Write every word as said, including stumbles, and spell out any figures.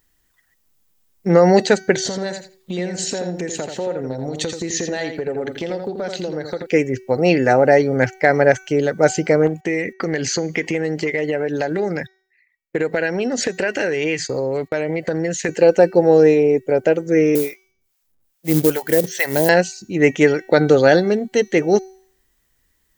No muchas personas piensan de esa forma. Muchos dicen, ay, pero ¿por qué no ocupas lo mejor que hay disponible? Ahora hay unas cámaras que la- básicamente con el zoom que tienen llega ya a ver la luna. Pero para mí no se trata de eso. Para mí también se trata como de tratar de, de involucrarse más y de que cuando realmente te gusta